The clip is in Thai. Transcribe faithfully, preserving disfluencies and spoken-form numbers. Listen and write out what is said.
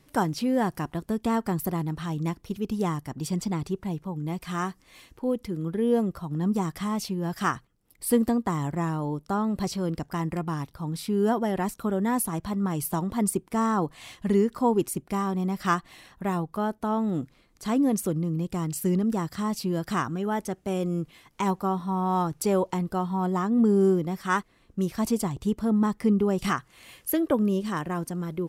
ก่อนเชื่อกับดร.แก้วกังสดาลอำไพนักพิษวิทยากับดิฉันชนาทิพย์ไพรพงศ์นะคะพูดถึงเรื่องของน้ำยาฆ่าเชื้อค่ะซึ่งตั้งแต่เราต้องเผชิญกับการระบาดของเชื้อไวรัสโคโรนาสายพันธุ์ใหม่สองพันสิบเก้าหรือโควิด สิบเก้า เนี่ยนะคะเราก็ต้องใช้เงินส่วนหนึ่งในการซื้อน้ำยาฆ่าเชื้อค่ะไม่ว่าจะเป็นแอลกอฮอล์เจลแอลกอฮอล์ล้างมือนะคะมีค่าใช้จ่ายที่เพิ่มมากขึ้นด้วยค่ะซึ่งตรงนี้ค่ะเราจะมาดู